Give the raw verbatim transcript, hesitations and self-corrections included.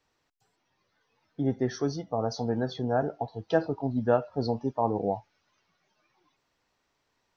Il était choisi par l'Assemblée nationale entre quatre candidats présentés par le roi.